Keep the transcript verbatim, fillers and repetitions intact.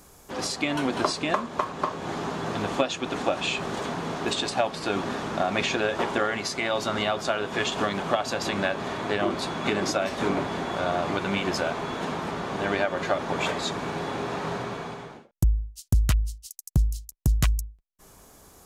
The skin with the skin and the flesh with the flesh. This just helps to uh, make sure that if there are any scales on the outside of the fish during the processing, that they don't get inside to uh, where the meat is at. And there we have our trout portions.